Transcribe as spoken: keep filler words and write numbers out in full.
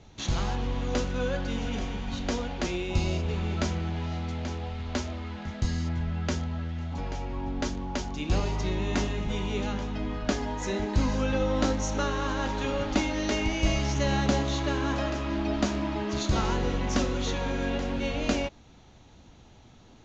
Ich schreibe nur für dich und mich. Die Leute hier sind cool und smart und die Lichter der Stadt, sie strahlen so schön.